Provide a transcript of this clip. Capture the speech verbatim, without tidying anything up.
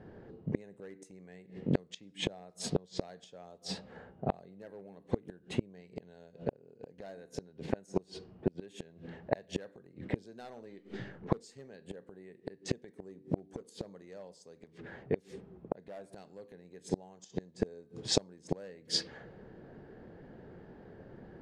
being a great teammate, no cheap shots, no side shots. Uh, you never want to put your teammate in a, a guy that's in a defenseless position at jeopardy, because it not only puts him at jeopardy, it, it typically will put somebody else. Like if, if a guy's not looking, he gets launched into somebody's legs.